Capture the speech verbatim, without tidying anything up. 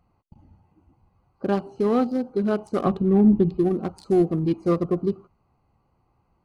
Graciosa gehört zur Autonomen Region Azoren, die zur Republik